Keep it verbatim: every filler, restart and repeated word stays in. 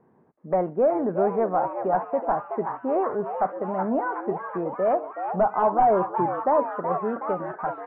Belgel Rojava siyaseta Türkiye û çapemeniya Türkiye'de bi avayê Türkber şirehî têne xweşkirin.